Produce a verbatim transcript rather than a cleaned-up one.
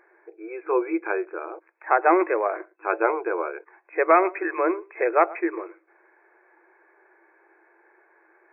이소위 달자, 자장대활, 자장대활, 제방필문, 제가필문.